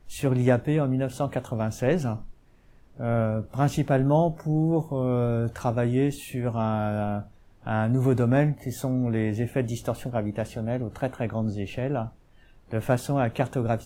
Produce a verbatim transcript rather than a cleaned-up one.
sur l'I A P en mille neuf cent quatre-vingt-seize, euh, principalement pour euh, travailler sur un, un nouveau domaine qui sont les effets de distorsion gravitationnelle aux très très grandes échelles, de façon à cartographier